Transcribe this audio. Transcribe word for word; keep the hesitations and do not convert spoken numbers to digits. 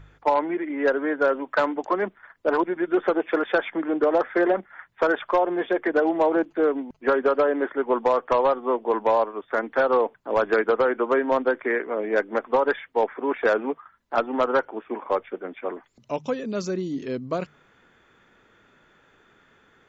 تعمیر ایرویز از او کم بکنیم. در حدود دویست و چهل و شش میلیون دلار فعلا سرش کار میشه که در اون مورد جایدادهای مثل گلبهار تاورز و گلبهار سنتر و, و جایدادهای دبی مانده که یک مقدارش با فروش از او از اون مدرک وصول خواهد شد انشالله. آقای نظری، بر